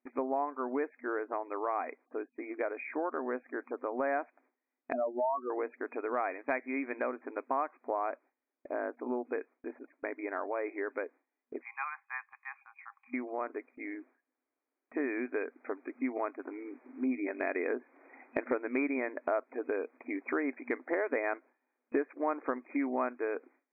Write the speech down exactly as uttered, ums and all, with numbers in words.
the longer whisker is on the right. So, so you've got a shorter whisker to the left and a longer whisker to the right. In fact, you even notice in the box plot, uh, it's a little bit, this is maybe in our way here, but if you notice that the distance from Q one to Q two, the, from the Q one to the median, that is, and from the median up to the Q three, if you compare them, this one from Q one to